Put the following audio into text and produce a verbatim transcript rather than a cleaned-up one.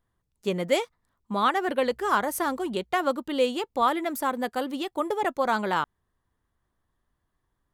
என்னது, மாணவர்களுக்கு அரசாங்கம் எட்டாம் வகுப்பிலேயே பாலினம் சார்ந்த கல்வியை கொண்டு வரப் போறாங்களா?